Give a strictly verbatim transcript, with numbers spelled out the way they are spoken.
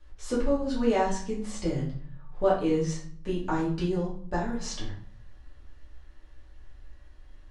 Suppose we ask instead, what is the ideal barrister?